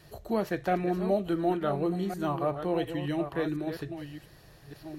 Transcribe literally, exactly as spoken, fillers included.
Pourquoi cet amendement demande la remise d'un rapport étudiant pleinement cette